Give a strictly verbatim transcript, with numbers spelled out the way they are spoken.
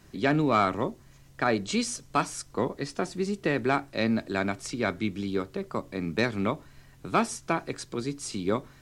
januaro kai gis Pasco estas visitebla en la Nazia Biblioteco en Berno vasta exposizio